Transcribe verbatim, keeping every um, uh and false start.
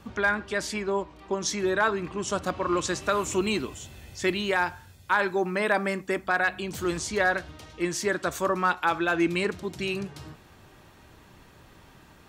Un plan que ha sido considerado incluso hasta por los Estados Unidos. Sería algo meramente para influenciar en cierta forma a Vladimir Putin